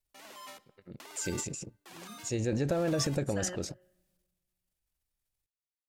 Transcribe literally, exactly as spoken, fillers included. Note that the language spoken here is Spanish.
Sí, sí, sí. Sí, yo, yo también lo siento O como sea, excusa.